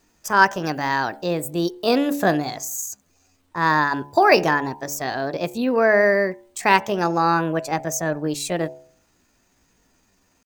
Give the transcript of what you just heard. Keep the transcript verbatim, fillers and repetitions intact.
talking about is the infamous um, Porygon episode. If you were tracking along which episode we should have